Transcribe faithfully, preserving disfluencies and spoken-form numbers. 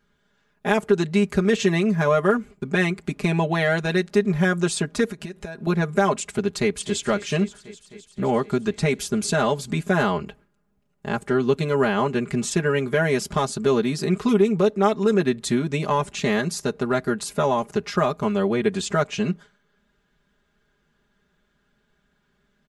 After the decommissioning, however, the bank became aware that it didn't have the certificate that would have vouched for the tape's destruction, nor could the tapes themselves be found. After looking around and considering various possibilities, including but not limited to the off chance that the records fell off the truck on their way to destruction,